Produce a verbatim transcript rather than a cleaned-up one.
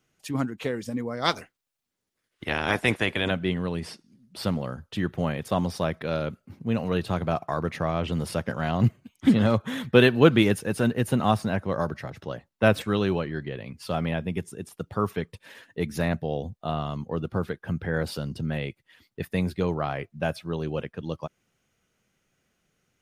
two hundred carries anyway either. Yeah, I think they could end up being really similar to your point. It's almost like uh, we don't really talk about arbitrage in the second round, you know, but it would be. It's it's an it's an Austin Ekeler arbitrage play. That's really what you're getting. So I mean, I think it's it's the perfect example um, or the perfect comparison to make. If things go right, that's really what it could look like.